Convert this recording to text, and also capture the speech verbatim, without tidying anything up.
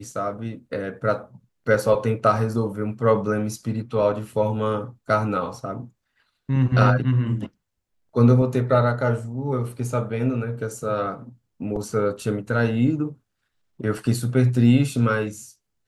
sabe? É, para o pessoal tentar resolver um problema espiritual de forma carnal, sabe? Uhum, Aí, uhum. quando eu voltei para Aracaju, eu fiquei sabendo, né, que essa moça tinha me traído. Eu fiquei super triste, mas